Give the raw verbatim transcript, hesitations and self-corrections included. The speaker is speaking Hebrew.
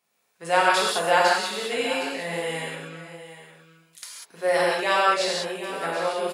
וזה היה משהו חדש בשבילי, ואני גם ראשנית, וגם לא